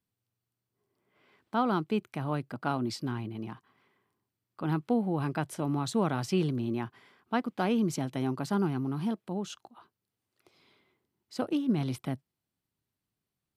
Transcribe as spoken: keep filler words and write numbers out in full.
Paula on pitkä, hoikka, kaunis nainen ja kun hän puhuu, hän katsoo mua suoraan silmiin ja vaikuttaa ihmiseltä, jonka sanoja mun on helppo uskoa. Se on ihmeellistä,